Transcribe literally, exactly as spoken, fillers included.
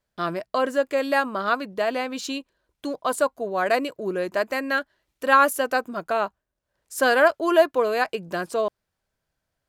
हांवें अर्ज केल्ल्या म्हाविद्यालयाविशीं तूं असो कुवाड्यांनी उलयता तेन्ना त्रास जातात म्हाका. सरळ उलय पळोवया एकदांचो.